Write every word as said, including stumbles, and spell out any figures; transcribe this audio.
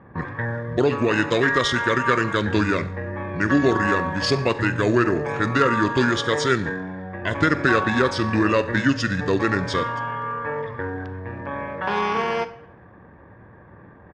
Orok guai eta hogeita sei karrikaren kantoian, negu gorrian gizon batek gauero jendeari otoi eskatzen, aterpea bilatzen duela bilutzirik daudenentzat.